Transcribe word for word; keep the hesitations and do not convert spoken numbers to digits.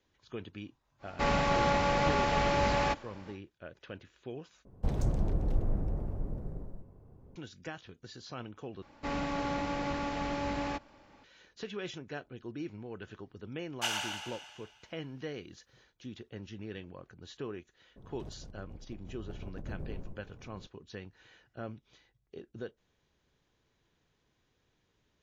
It's going to be uh, from the uh, twenty-fourth. Gatwick. This is Simon Calder. Situation at Gatwick will be even more difficult, with the main line being blocked for ten days due to engineering work. And the story quotes um, Stephen Joseph from the Campaign for Better Transport saying um, it, that